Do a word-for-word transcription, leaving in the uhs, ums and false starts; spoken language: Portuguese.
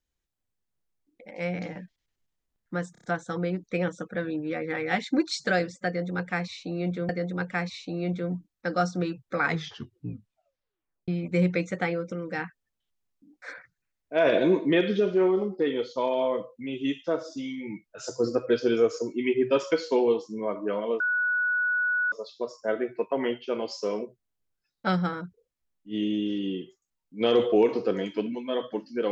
É uma situação meio tensa pra mim viajar. Eu acho muito estranho você estar dentro de uma caixinha, de um dentro de uma caixinha, de um negócio meio plástico e de repente você tá em outro lugar. É, eu não- medo de avião eu não tenho, só me irrita, assim, essa coisa da pressurização e me irrita as pessoas no avião, elas, acho que elas perdem totalmente a noção. Aham. E no aeroporto também, todo mundo no aeroporto vira